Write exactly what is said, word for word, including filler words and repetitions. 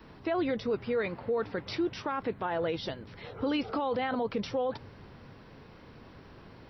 failure to appear in court for two traffic violations. Police called animal control